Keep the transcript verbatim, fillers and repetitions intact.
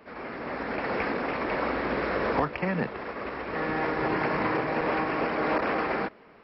Or can it?